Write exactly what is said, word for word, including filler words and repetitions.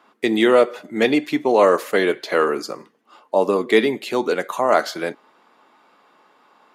In Europe, many people are afraid of terrorism, although getting killed in a car accident